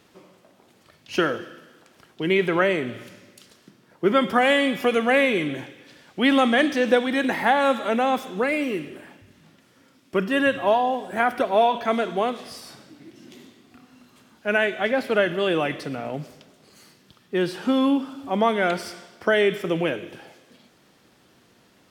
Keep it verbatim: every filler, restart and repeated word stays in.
Sure, we need the rain. We've been praying for the rain. We lamented that we didn't have enough rain. But did it all have to all come at once? And I, I guess what I'd really like to know is who among us prayed for the wind?